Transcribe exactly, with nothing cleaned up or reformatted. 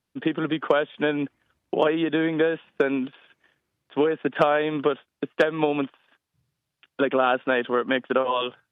And people will be questioning, why are you doing this? And it's a waste of time. But it's them moments like last night where it makes it all